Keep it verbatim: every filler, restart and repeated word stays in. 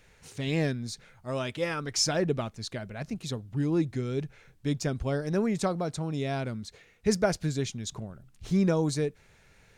fans are like, yeah, I'm excited about this guy, but I think he's a really good Big Ten player. And then when you talk about Tony Adams, his best position is corner. He knows it.